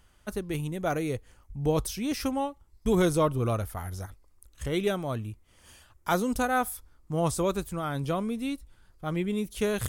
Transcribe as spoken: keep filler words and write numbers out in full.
بهینه برای باتری شما دو هزار دلار فرضاً. خیلی هم عالی. از اون طرف محاسباتتون رو انجام میدید و میبینید که